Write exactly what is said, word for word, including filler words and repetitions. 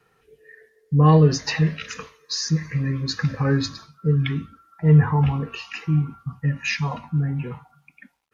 Mahler's tenth Symphony was composed in the enharmonic key of F sharp major.